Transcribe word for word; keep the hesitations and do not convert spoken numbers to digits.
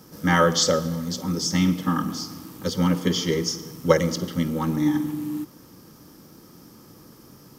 marriage ceremonies on the same terms as one officiates weddings between one man.